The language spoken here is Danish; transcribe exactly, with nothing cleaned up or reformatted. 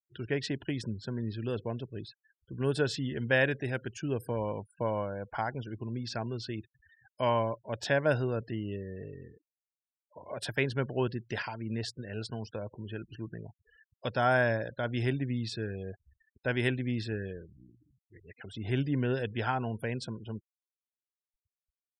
Du skal ikke se prisen som en isoleret sponsorpris. Du bliver nødt til at sige, hvad er det, det her betyder for, for parkens økonomi samlet set. Og, og tage, hvad hedder det, og tage fans med på rådet, det, det har vi næsten alle sådan nogle større kommercielle beslutninger. Og der er, der er vi heldigvis, der er vi heldigvis, jeg kan jo sige heldige med, at vi har nogle fans, som, som